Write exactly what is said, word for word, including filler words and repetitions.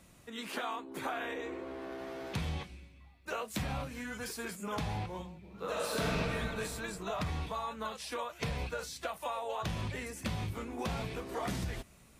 You can't pay. They'll tell you this is normal. They'll tell you this is love. I'm not sure if the stuff I want is even worth the price.